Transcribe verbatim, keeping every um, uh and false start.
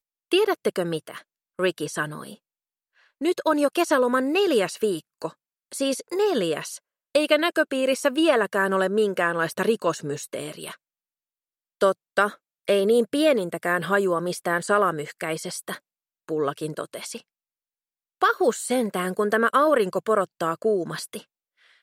Tiedättekö mitä, Ricky sanoi. Nyt on jo kesäloman neljäs viikko, siis neljäs, eikä näköpiirissä vieläkään ole minkäänlaista rikosmysteeriä. Totta, ei niin pienintäkään hajua mistään salamyhkäisestä, Pullakin totesi. Pahus sentään, kun tämä aurinko porottaa kuumasti.